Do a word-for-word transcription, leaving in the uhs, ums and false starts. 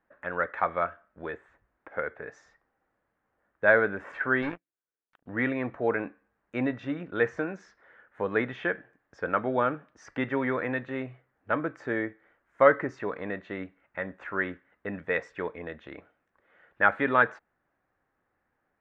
and recover with purpose. They are the three really important energy lessons for leadership. So number one, schedule your energy. Number two, focus your energy. And three, invest your energy. Now, if you'd like to